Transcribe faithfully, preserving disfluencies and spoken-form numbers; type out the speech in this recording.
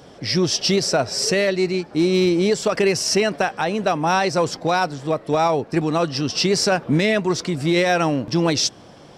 justiça célere, e isso acrescenta ainda mais aos quadros do atual Tribunal de Justiça membros que vieram de uma história